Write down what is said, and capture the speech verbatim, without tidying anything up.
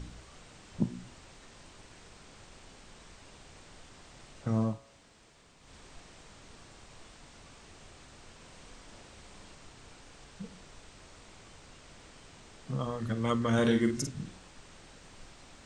اه. اه كان لاعب مهاري جدا.